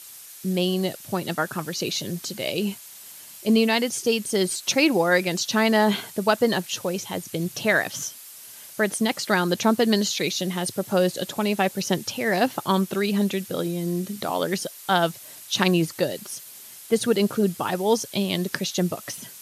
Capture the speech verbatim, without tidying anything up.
main point of our conversation today. In the United States' trade war against China, the weapon of choice has been tariffs. For its next round, the Trump administration has proposed a twenty-five percent tariff on three hundred billion dollars of Chinese goods. This would include Bibles and Christian books.